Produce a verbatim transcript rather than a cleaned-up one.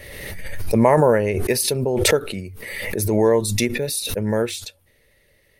The Marmara, Istanbul, Turkey, is the world's deepest immersed